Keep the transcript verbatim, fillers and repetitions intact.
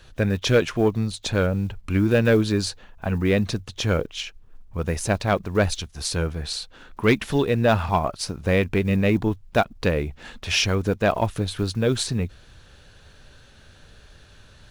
Then the churchwardens turned, blew their noses, and re-entered the church, where they sat out the rest of the service, grateful in their hearts that they had been enabled that day to show that their office was no sinecure.